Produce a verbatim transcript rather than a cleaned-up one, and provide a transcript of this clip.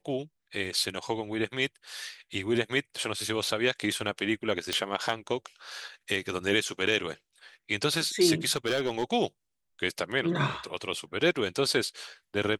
Q eh, se enojó con Will Smith y Will Smith, yo no sé si vos sabías que hizo una película que se llama Hancock, eh, que donde él es superhéroe. Y entonces se Sí, quiso pelear con Goku, que es también no, otro, otro superhéroe. Entonces, de